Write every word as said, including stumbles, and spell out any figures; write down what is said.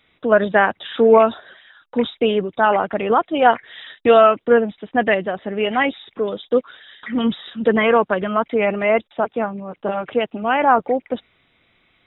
popularizētu šo kustību tālāk arī Latvijā, jo, protams, tas nebeidzās ar vienu aizsprostu. Mums gan Eiropai, gan Latvijai ir mērķis atjaunot uh, krietni vairāk upes.